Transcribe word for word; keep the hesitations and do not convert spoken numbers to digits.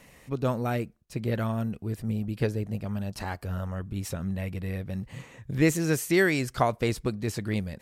People don't like to get on with me because they think I'm going to attack them or be something negative. And this is a series called Facebook Disagreement.